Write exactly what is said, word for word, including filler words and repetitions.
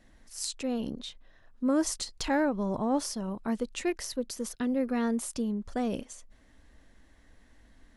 Strange. Most terrible also are the tricks which this underground steam plays.